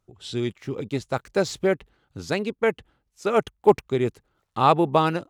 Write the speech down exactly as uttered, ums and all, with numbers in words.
سۭتۍ چھُ أکِس تختَس پٮ۪ٹھ زنٛگہِ پٮ۪ٹھ ژٲٹھۍ کوٚٹھ کٔرِتھ آبہٕ بانہٕ